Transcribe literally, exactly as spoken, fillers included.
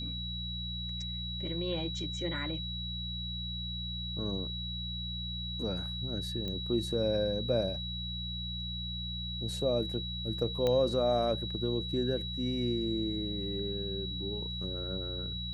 Per me è eccezionale. Ah. Eh, eh sì, poi c'è, beh, non so, altre- altra cosa che potevo chiederti, boh, eh,